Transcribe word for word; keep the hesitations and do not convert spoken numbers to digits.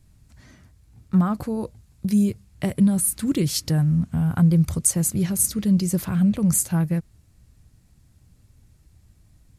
Marco, wie erinnerst du dich denn äh, an den Prozess? Wie hast du denn diese Verhandlungstage